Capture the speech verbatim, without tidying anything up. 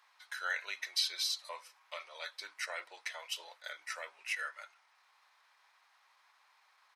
It currently consists of an elected tribal council and tribal chairman.